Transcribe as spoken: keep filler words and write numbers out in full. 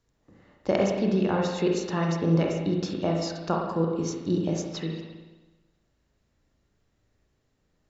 The S P D R Straits Times Index E T F stock code is E S three.